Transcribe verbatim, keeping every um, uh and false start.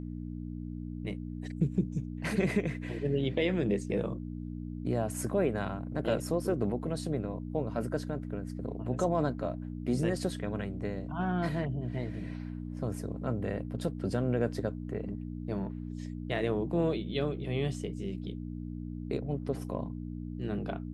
ね。全然いっぱい読むんですけど、いや、すごいな。なんか、いや、そうすると僕の趣味の本が恥ずかしくなってくるんですけど、僕はもうなんか、ビジネス書しか読まないんで、ああー、はいはいはいはい。そうですよ。なんで、ちょっとジャンルが違って、でも、いや、でも僕も読読みましたよ、一時期。え、本当っすか？なんか、